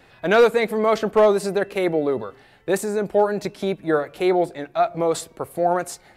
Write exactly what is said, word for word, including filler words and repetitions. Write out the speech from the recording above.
Another thing from Motion Pro, this is their cable luber. This is important to keep your cables in utmost performance.